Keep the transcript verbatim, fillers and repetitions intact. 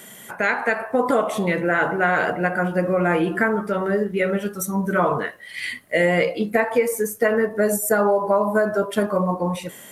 Tak, tak potocznie dla, dla, dla każdego laika, no to my wiemy, że to są drony. I takie systemy bezzałogowe do czego mogą się